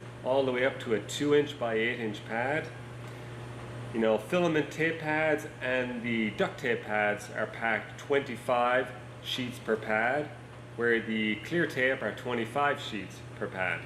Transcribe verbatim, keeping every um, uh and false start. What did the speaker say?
all the way up to a two inch by eight inch pad. You know, filament tape pads and the duct tape pads are packed twenty-five sheets per pad, where the clear tape are twenty-five sheets per pad.